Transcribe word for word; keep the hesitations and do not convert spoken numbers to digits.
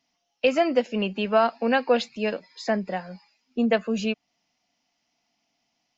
És en definitiva una qüestió central, indefugible.